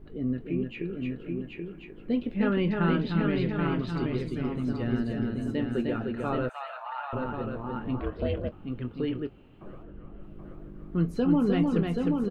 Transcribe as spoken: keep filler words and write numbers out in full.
in the future, in the future. Think of how many times you made a promise to get something done and simply got caught up and completely, and completely. When someone makes a